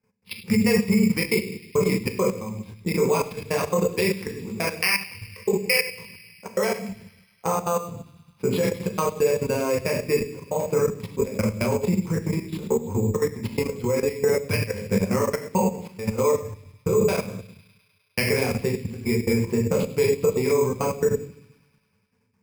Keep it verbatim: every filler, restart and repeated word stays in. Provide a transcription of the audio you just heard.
It doesn't seem to be. What are you doing? Um, you can watch this now on the big screen. We've got an app. Go get it. All right? Um, so check it out. And uh, yeah, it's author with uh, L T Previews or whoever you can see it, whether you're a better fan or a Colts fan or whoever. Check it out. See if you can touch base on the over-under.